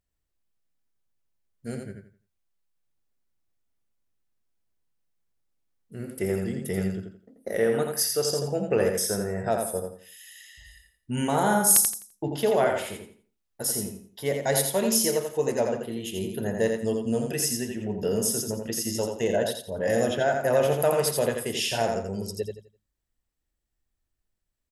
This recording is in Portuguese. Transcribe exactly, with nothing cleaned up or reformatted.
Uhum. Entendo, entendo. É uma situação complexa, né, Rafa? Mas o que eu acho, assim, que a história em si ela ficou legal daquele jeito, né? Death Note não precisa de mudanças, não precisa alterar a história. Ela já, ela já tá uma história fechada, vamos dizer.